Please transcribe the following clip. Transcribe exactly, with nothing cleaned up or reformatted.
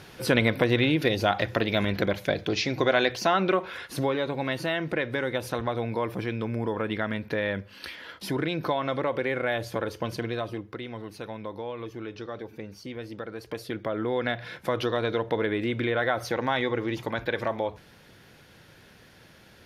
che in fase di difesa è praticamente perfetto. Cinque per Alexandro, svogliato come sempre. È vero che ha salvato un gol facendo muro praticamente sul Rincon, però per il resto responsabilità sul primo, sul secondo gol, sulle giocate offensive, si perde spesso il pallone, fa giocate troppo prevedibili. Ragazzi, ormai io preferisco mettere Frabotta.